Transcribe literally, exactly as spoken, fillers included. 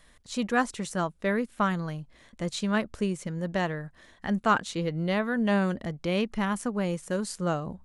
She dressed herself very finely, that she might please him the better, and thought she had never known a day pass away so slow.